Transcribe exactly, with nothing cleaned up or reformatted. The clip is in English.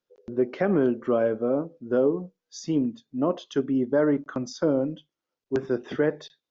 The camel-driver, though, seemed not to be very concerned with the threat